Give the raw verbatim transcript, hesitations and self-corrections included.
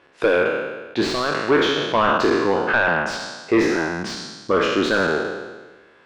Third, decide which of the five typical hands his hands most resemble.